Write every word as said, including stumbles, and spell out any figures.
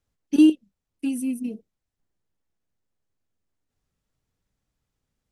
Sí, sí, sí, sí.